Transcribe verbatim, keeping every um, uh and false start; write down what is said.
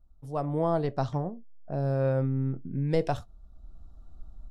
On voit moins les parents, euh, mais par